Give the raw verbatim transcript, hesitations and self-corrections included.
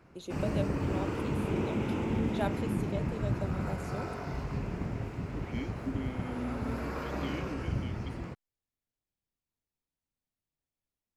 et j'ai pas d'opinion précise, donc j'apprécierais tes recommandations. Ok. Euh...